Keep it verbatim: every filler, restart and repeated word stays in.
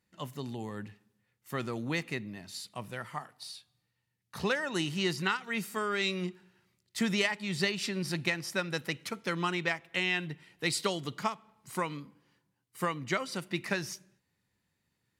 of the Lord for the wickedness of their hearts. Clearly, he is not referring to the accusations against them that they took their money back and they stole the cup from, from Joseph, because